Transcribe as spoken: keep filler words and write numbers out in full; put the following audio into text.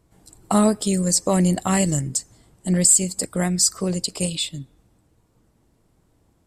Argue was born in Ireland and received a grammar school education.